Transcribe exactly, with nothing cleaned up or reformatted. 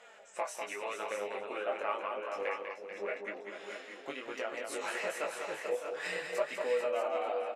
fastidiosa però pure la trama dura, dura più, quindi l'ultima mezz'ora è stata un po' faticosa da,